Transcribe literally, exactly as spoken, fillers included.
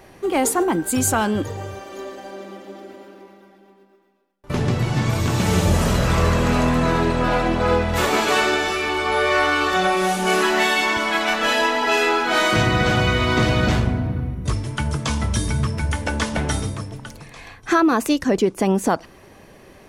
嘅新聞資訊。哈馬斯拒絕證實